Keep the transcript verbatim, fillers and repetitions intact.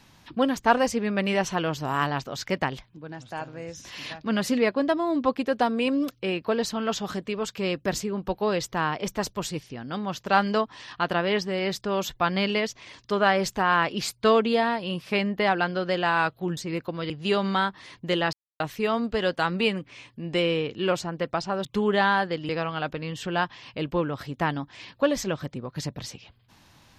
Buenas tardes y bienvenidas a, los, a las dos. ¿Qué tal? Buenas tardes. Gracias. Bueno, Silvia, cuéntame un poquito también eh, cuáles son los objetivos que persigue un poco esta, esta exposición, ¿no? Mostrando a través de estos paneles toda esta historia ingente, hablando de la cultura y de cómo el idioma, de la pero también de los antepasados de llegaron a la península el pueblo gitano. ¿Cuál es el objetivo que se persigue?